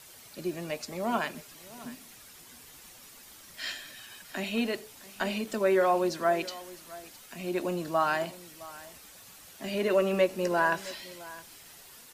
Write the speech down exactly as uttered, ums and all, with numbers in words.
It even makes me rhyme. I hate it. I hate the way you're always right. I hate it when you lie. I hate it when you make me laugh.